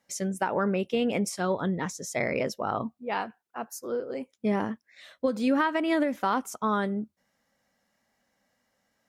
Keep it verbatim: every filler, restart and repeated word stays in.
that we're making and so unnecessary as well. Yeah, absolutely. Yeah. Well, do you have any other thoughts on